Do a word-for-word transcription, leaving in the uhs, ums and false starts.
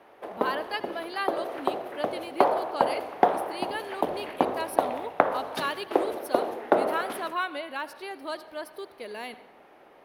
भारतक महिला लोकनिक प्रतिनिधित्व करैत स्त्रीगण लोकनिक एकटा समूह औपचारिक रूपसँ विधानसभामे राष्ट्रीय ध्वज प्रस्तुत कयलनि।